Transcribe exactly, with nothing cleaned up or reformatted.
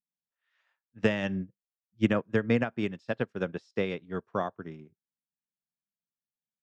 then, you know, there may not be an incentive for them to stay at your property